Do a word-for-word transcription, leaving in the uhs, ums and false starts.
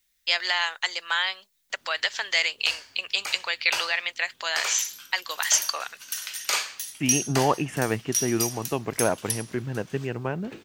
y habla alemán, te puedes defender en, en, en, en cualquier lugar mientras puedas algo básico. Sí, no, y sabes que te ayuda un montón, porque va, por ejemplo, imagínate mi hermana,